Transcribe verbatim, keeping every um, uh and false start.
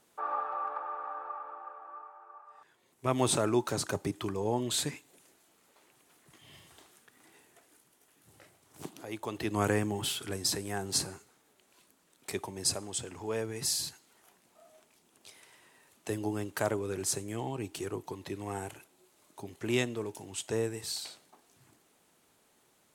Vamos a Lucas capítulo once. Ahí continuaremos la enseñanza que comenzamos el jueves. Tengo un encargo del Señor y quiero continuar cumpliéndolo con ustedes.